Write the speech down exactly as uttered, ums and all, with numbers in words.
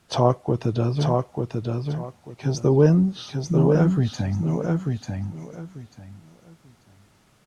Talk with the desert. Talk with the desert. Talk with because the winds. Because know everything. Know everything. Know everything.